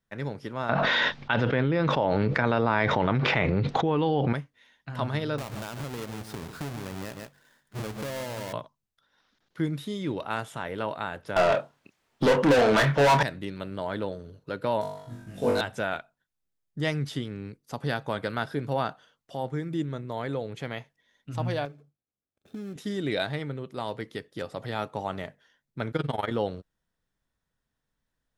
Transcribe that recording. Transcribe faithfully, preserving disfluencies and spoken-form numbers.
อันนี้ผมคิดว่าอาจจะเป็นเรื่องของการละลายของน้ำแข็งขั้วโลกไหมทำให้ระดับน้ำทะเลมันสูงขึ้นอะไรเงี้ยแล้วก็พื้นที่อยู่อาศัยเราอาจจะลดลงไหมเพราะว่าแผ่นดินมันน้อยลงแล้วก็คนอาจจะแย่งชิงทรัพยากรกันมากขึ้นเพราะว่าพอพื้นดินมันน้อยลงใช่ไหมทรัพยากรที่ที่เหลือให้มนุษย์เราไปเก็บเกี่ยวทรัพยากรเนี่ย มันก็น้อยลง